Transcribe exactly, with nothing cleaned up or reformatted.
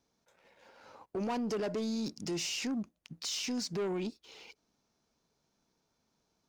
Aux moines de l'abbaye de Shrewsbury